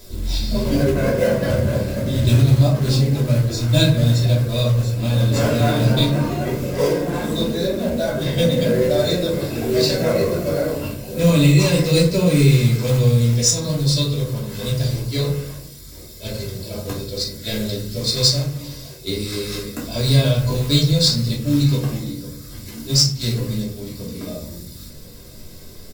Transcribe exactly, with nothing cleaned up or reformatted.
Y tenemos más proyectos para presentar, que van a ser aprobados esta semana, la semana de la P. No, la idea de todo esto, eh, cuando empezamos nosotros con, con esta gestión, la que trajo el doctor Cipriano y el doctor Sosa, eh, había convenios entre público y público. No existía convenio público-privado.